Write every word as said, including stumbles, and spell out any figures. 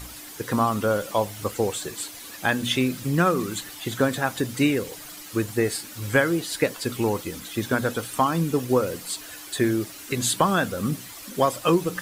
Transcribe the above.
the commander of the forces. And she knows she's going to have to deal with this very skeptical audience. She's going to have to find the words to inspire them whilst overcoming